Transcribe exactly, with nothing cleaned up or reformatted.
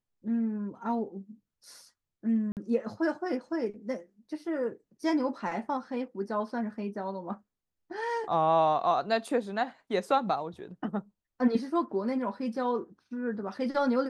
嗯，啊，我嗯，也会会会，那就是煎牛排放黑胡椒算是黑椒的吗？哦哦，那确实，那也算吧，我觉得。啊，你是说国内那种黑椒汁对吧？黑椒牛